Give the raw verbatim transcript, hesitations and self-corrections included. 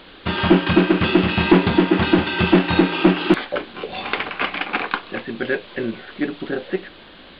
That's a bit and beautiful stick.